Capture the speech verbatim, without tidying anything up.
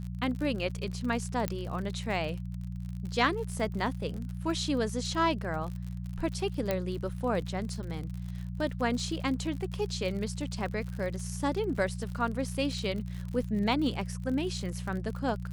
and bring it into my study on a tray. Janet said nothing, for she was a shy girl, particularly before a gentleman. But when she entered the kitchen, Mister Tebrick heard a sudden burst of conversation with many exclamations from the cook.